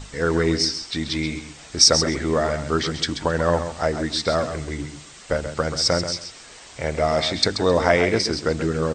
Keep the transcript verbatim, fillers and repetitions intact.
Airways G G is somebody who on version two point oh I reached out and we've been friends since. And uh, she took a little hiatus, has been doing her own